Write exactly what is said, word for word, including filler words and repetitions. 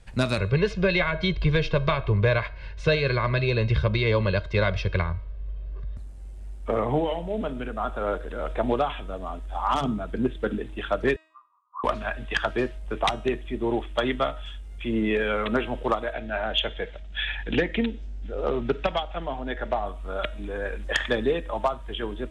نظر. بالنسبة لعتيد كيفاش تبعتوا امبارح سير العملية الانتخابية يوم الاقتراع بشكل عام؟ هو عموما من معناتها كملاحظة عامة بالنسبة للانتخابات وأنها انتخابات تعديت في ظروف طيبة، في نجم نقول على أنها شفافة، لكن بالطبع ثم هناك بعض الإخلالات أو بعض التجاوزات